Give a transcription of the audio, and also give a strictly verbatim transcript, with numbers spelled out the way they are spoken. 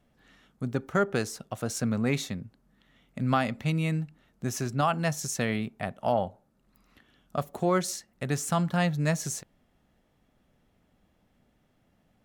with the purpose of assimilation. In my opinion, this is not necessary at all. Of course, it is sometimes necessary.